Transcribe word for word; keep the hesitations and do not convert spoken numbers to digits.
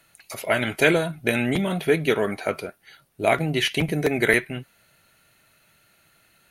Auf einem Teller, den niemand weggeräumt hatte, lagen die stinkenden Gräten.